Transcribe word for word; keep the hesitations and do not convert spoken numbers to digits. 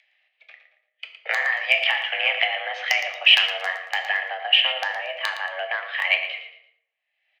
من از یه کتونی قرمز خیلی خوشم اومد و زن داداشم برای تولدم خرید.